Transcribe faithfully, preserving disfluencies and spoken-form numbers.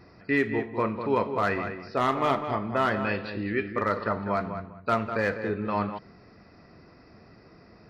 ที่บุคคลทั่วไปสามารถทำได้ในชีวิตประจำวันตั้งแต่ตื่นนอน